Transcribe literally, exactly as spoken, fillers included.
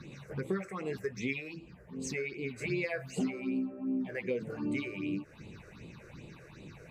The first one is the G, C, E, G, F, C, and then goes to the D.